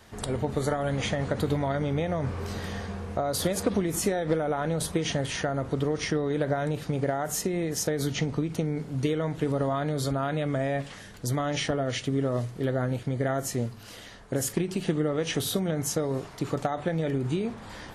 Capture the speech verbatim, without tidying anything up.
Lepo pozdravljeni še enkrat tudi v mojem imenu. Slovenska policija je bila lani uspešnejša na področju ilegalnih migracij, saj je z učinkovitim delom pri varovanju zunanje meje zmanjšala število ilegalnih migracij. Razkritih je bilo več osumljencev tihotapljanja ljudi,